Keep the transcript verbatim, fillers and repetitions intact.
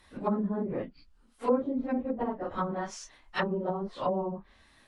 one hundred. Fortune turned her back upon us, and we lost all.